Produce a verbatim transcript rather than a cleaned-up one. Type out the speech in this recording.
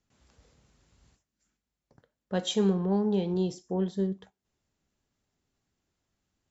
почему молния не используют